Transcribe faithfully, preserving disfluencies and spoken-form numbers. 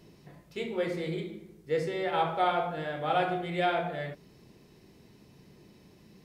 ठीक वैसे ही जैसे आपका बालाजी मीडिया